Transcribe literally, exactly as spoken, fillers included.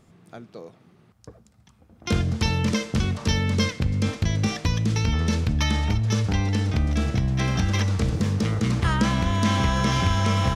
al todo.